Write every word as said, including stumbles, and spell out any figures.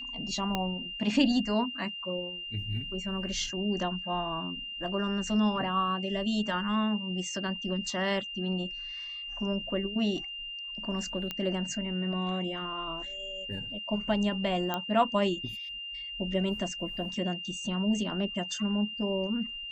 diciamo, preferito, ecco, con Mhm. cui sono cresciuta, un po' la colonna sonora della vita, no? Ho visto tanti concerti, quindi comunque lui conosco tutte le canzoni a memoria e, Sì. e compagnia bella, però poi ovviamente ascolto anch'io tantissima musica, a me piacciono molto